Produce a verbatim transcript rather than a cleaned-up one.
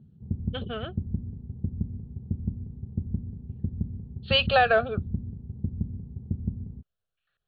Ujú. Sí, claro.